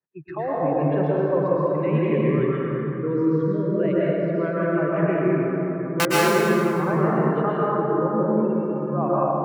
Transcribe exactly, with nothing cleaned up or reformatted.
He told me that just across the Canadian route, there was a small lake surrounded by trees, where there was an island covered with long reeds of grass.